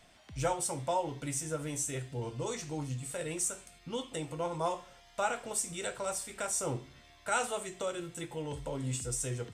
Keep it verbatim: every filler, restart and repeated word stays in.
Já o São Paulo precisa vencer por dois gols de diferença no tempo normal para conseguir a classificação. Caso a vitória do tricolor paulista seja